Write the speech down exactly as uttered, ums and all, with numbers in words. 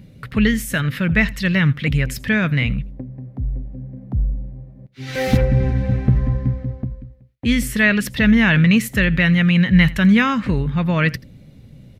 polisen för bättre lämplighetsprövning. Israels premiärminister Benjamin Netanyahu har varit